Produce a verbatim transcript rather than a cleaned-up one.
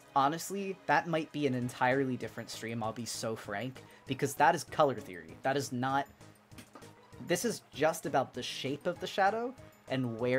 honestly, that might be an entirely different stream, I'll be so frank, because that is color theory. That is not... This is just about the shape of the shadow and where